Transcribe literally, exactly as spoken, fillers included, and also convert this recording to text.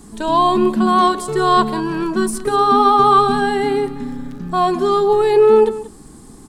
Storm clouds darken the sky, and the wind